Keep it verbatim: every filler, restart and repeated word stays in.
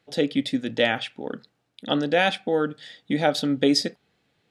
take you to the dashboard. On the dashboard, you have some basic